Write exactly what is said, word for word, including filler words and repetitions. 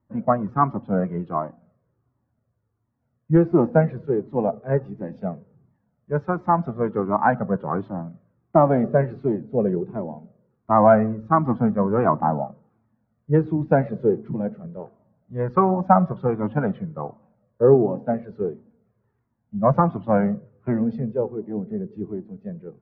呢關於三十歲嘅記載。約瑟三十歲做了埃及宰相，約瑟三十歲做咗埃及嘅宰相。大衛三十歲做了猶太王，大衛三十歲做咗猶大王。耶穌三十歲出來傳道，耶穌三十歲就出嚟傳道。而我三十歲，而我三十歲，很榮幸教會給我這個機會做見證。